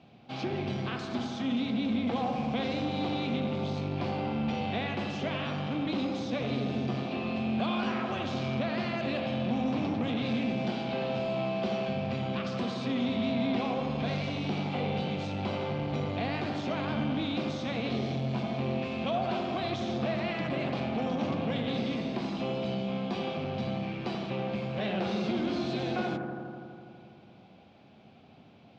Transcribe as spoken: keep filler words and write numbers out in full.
She has to see your face and try to be safe. Lord, I wish that it would rain. Has to see your face and try to be safe. Lord, I wish that it would rain. And I'm losing my